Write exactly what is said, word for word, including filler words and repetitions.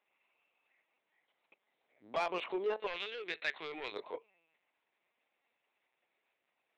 Бабушка у меня тоже любит такую музыку.